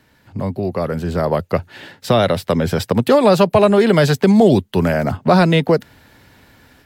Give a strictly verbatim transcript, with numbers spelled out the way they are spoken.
noin kuukauden sisään vaikka sairastamisesta. Mutta joillain se on palannut ilmeisesti muuttuneena. Vähän niin kuin, että